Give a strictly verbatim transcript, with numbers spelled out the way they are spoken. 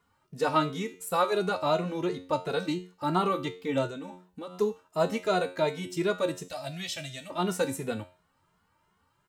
ಜಹಾಂಗೀರ್ ಸಾವಿರದ ಆರುನೂರ ಇಪ್ಪತ್ತರಲ್ಲಿ ಅನಾರೋಗ್ಯಕ್ಕೀಡಾದನು ಮತ್ತು ಅಧಿಕಾರಕ್ಕಾಗಿ ಚಿರಪರಿಚಿತ ಅನ್ವೇಷಣೆಯನ್ನು ಅನುಸರಿಸಿದನು.